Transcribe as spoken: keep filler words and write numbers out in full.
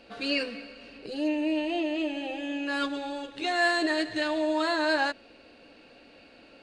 إنه كان توابا.